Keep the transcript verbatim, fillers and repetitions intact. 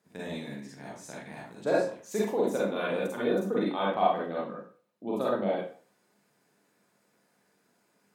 thing, and he's going to have a second half that's just like... six point seven nine, that's, I mean, that's a pretty eye-popping number. We'll talk about